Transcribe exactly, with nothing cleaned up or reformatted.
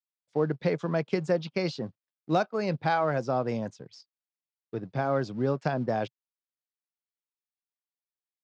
afford to pay for my kids' education. Luckily, Empower has all the answers. With Empower's real-time dashboard,